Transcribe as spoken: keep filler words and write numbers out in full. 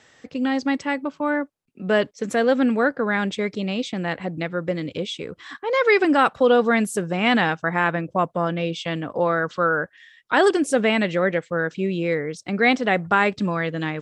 recognized my tag before. But since I live and work around Cherokee Nation, that had never been an issue. I never even got pulled over in Savannah for having Quapaw Nation or for, I lived in Savannah, Georgia for a few years. And granted, I biked more than I